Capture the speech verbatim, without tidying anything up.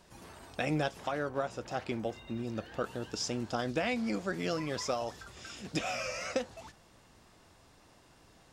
Dang, that fire breath attacking both me and the partner at the same time. Dang you for healing yourself!